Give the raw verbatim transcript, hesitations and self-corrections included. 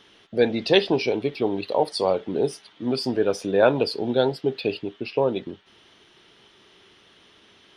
Wenn die technische Entwicklung nicht aufzuhalten ist, müssen wir das Lernen des Umgangs mit Technik beschleunigen.